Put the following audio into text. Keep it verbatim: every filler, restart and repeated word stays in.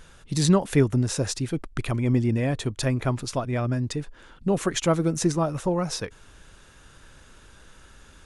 He does not feel the necessity for becoming a millionaire to obtain comforts like the Alimentive, nor for extravagances like the Thoracic.